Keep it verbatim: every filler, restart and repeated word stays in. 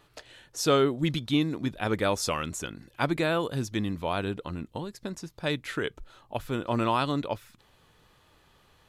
So we begin with Abigail Sorensen. Abigail has been invited on an all-expenses paid trip off an, on an island off...